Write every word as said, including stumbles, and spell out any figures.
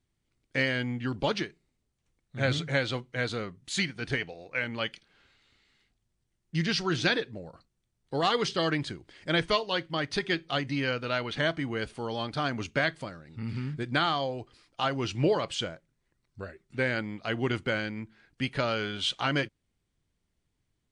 and your budget has mm-hmm. has a has a seat at the table, and like you just resent it more. Or I was starting to. And I felt like my ticket idea that I was happy with for a long time was backfiring. Mm-hmm. That now I was more upset right. than I would have been because I'm at